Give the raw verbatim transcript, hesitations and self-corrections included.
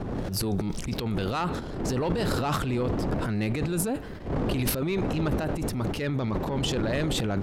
זוג פתאום ברע, זה לא בהכרח להיות הנגד לזה, כי לפעמים אם אתה תתמקם במקום שלהם, של